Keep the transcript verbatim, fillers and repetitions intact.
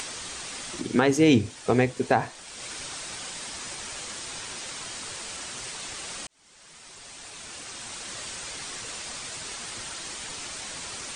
Mas e aí, como é que tu tá?